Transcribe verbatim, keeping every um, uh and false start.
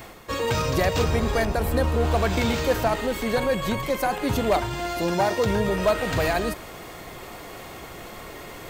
Jaipur pink panthers ने pro kabaddi league के सातवें सीजन में जीत के साथ की शुरुआत। सोमवार को यू मुंबा को बयालीस